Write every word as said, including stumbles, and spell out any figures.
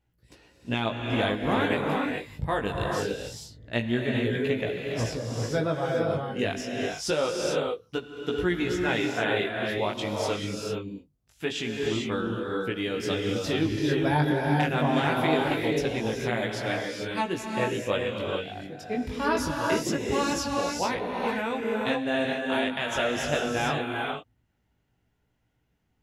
Now, the ironic part of this, and you're going to hear a kick out of this. Okay. Yes. So, so the, the previous night, I was watching some, some fishing blooper videos on YouTube, and I'm laughing at people tipping their kayaks. How does anybody do that? It's impossible. It's impossible. Why? You know? And then I, as I was heading out,